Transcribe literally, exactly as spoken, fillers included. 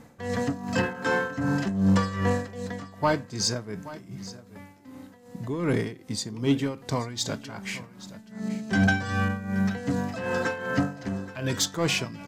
Quite deservedly, Gorée is a major tourist attraction. An excursion